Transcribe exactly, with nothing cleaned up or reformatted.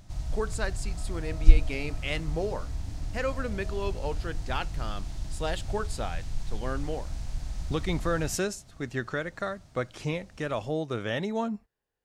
courtside seats to an N B A game, and more. Head over to michelob ultra dot com slash courtside to learn more. Looking for an assist with your credit card but can't get a hold of anyone?